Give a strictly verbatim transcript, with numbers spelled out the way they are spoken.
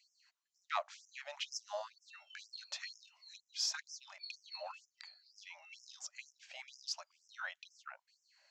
About five inches long and big and tail, sexually dimorphic, seeing males and females look very different.